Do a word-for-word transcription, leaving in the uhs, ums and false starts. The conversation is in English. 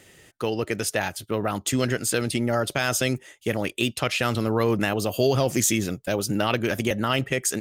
Go look at the stats. Go around two hundred seventeen yards passing. He had only eight touchdowns on the road, and that was a whole healthy season. That was not a good. I think he had nine picks and